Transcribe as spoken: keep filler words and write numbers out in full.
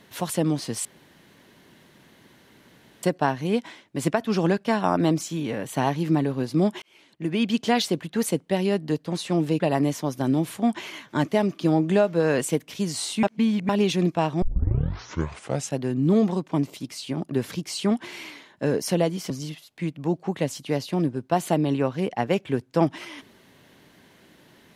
forcément se séparer, mais c'est pas toujours le cas, hein, même si euh, ça arrive malheureusement. Le baby clash, c'est plutôt cette période de tension vécue à la naissance d'un enfant, un terme qui englobe euh, cette crise subie par les jeunes parents, faire face à de nombreux points de friction. De friction. Euh, cela dit, ça se dispute beaucoup que la situation ne peut pas s'améliorer avec le temps.